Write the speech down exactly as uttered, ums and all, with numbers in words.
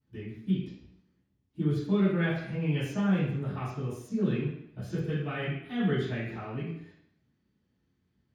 big feet. He was photographed hanging a sign from the hospital's ceiling, assisted by an average-height colleague